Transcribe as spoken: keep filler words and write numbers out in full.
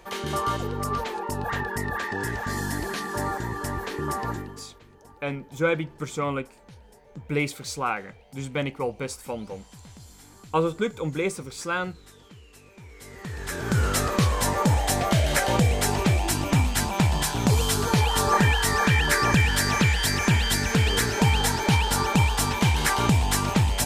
En zo heb ik persoonlijk Blaze verslagen. Dus ben ik wel best fan van. Als het lukt om Blaze te verslaan...